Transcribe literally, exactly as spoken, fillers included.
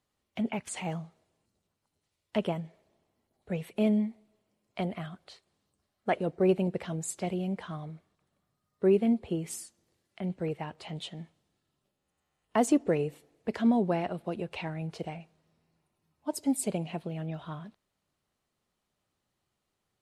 and exhale. Again, breathe in and out. Let your breathing become steady and calm. Breathe in peace and breathe out tension. As you breathe, become aware of what you're carrying today. What's been sitting heavily on your heart?